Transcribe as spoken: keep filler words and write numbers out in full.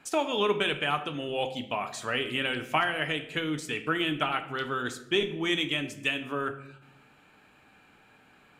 Let's talk a little bit about the Milwaukee Bucks, right? You know, they fire their head coach, they bring in Doc Rivers, big win against Denver.